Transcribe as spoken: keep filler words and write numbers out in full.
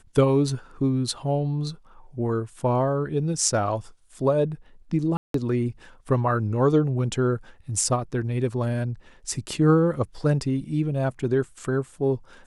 Those whose homes were far in the south fled delightedly from our northern winter and sought their native land, secure of plenty even after their fearful